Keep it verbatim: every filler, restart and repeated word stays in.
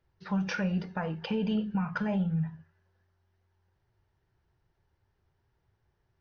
Portrayed by Cady McClain.